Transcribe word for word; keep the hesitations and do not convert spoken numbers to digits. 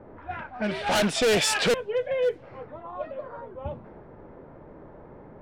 And Francis took